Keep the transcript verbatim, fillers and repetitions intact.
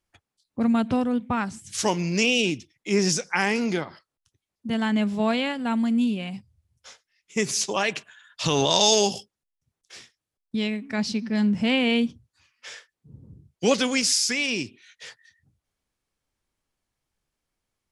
Următorul pas. From need is anger. De la nevoie la mânie. It's like, hello. E ca și când, hey. What do we see?